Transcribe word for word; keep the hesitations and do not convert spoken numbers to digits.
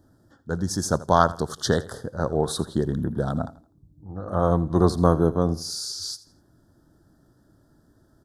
But this is a part of Czech uh, also here in Ljubljana. A rozmawia pan z